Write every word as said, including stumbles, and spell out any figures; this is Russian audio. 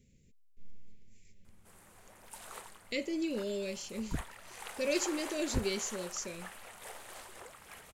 Это не овощи. Короче, мне тоже весело все.